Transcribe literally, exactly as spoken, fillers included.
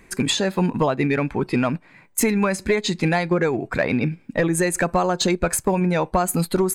šefom Vladimirom Putinom. Cilj mu je spriječiti najgore u Ukrajini. Elizejska palača ipak spominje opasnost Ruske